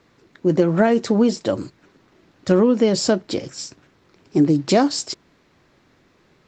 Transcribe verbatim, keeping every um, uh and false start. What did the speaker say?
with the right wisdom to rule their subjects in the just